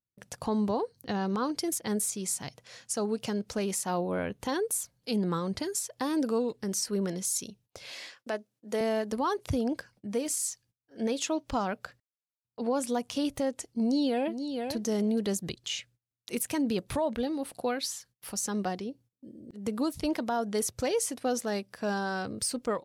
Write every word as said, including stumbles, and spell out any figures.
combo, uh, mountains and seaside. So we can place our tents in mountains and go and swim in the sea. But the the one thing, this natural park was located near, near to the nudist beach. It can be a problem, of course, for somebody. The good thing about this place, it was like um, super